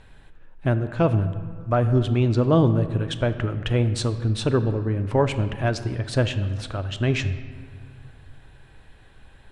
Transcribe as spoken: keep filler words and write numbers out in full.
and the covenant, by whose means alone they could expect to obtain so considerable a reinforcement as the accession of the Scottish nation.